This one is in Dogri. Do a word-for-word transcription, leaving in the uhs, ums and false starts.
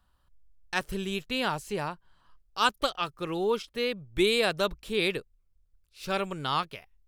एथलीटें आसेआ अत्त अकरोश ते बेअदब खेढ शर्मनाक ऐ।